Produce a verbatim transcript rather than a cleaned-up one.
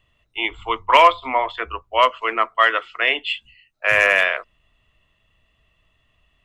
e foi próximo ao Centropop, foi na parte da frente. É,